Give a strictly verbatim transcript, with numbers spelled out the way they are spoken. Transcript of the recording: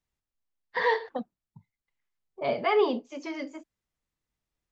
哎，那你就就是这